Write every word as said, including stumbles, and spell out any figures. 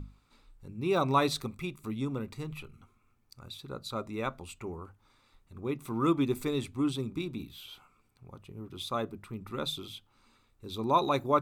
And neon lights compete for human attention. I sit outside the Apple store and wait for Ruby to finish bruising B Bs. Watching her decide between dresses is a lot like watching